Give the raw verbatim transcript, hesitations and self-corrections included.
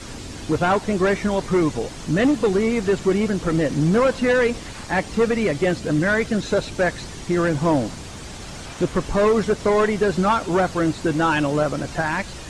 without congressional approval. Many believe this would even permit military activity against American suspects here at home. The proposed authority does not reference the nine eleven attacks,